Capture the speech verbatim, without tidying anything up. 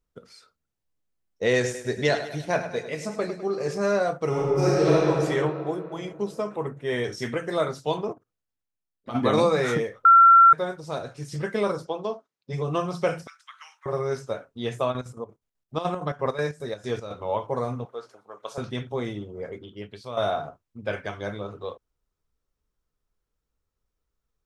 Este, mira, fíjate, esa película, esa pregunta yo la considero muy, muy injusta porque siempre que la respondo, me Cambia, acuerdo ¿no? de, exactamente, o sea, que siempre que la respondo, digo, no, no, espérate, espérate, me acabo de acordar de esta, y estaba en este, no, no, me acordé de esta, y así, o sea, me voy acordando, pues, conforme pasa el tiempo y, y, y empiezo a intercambiar las dos.